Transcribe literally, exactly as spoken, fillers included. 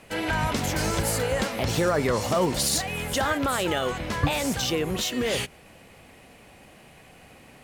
And here are your hosts, John Mino and Jim Schmidt.